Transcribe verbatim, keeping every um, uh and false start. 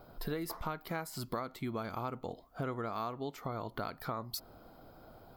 Today's podcast is brought to you by Audible. Head over to audible trial dot com.